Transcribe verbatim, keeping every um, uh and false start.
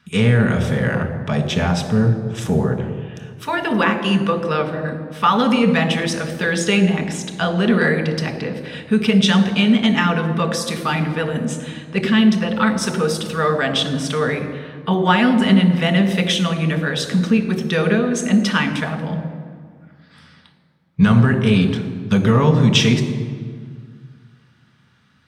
Air Affair by Jasper Fforde. For the wacky book lover, follow the adventures of Thursday Next, a literary detective who can jump in and out of books to find villains, the kind that aren't supposed to throw a wrench in the story. A wild and inventive fictional universe complete with dodos and time travel. Number eight, The Girl Who Chased...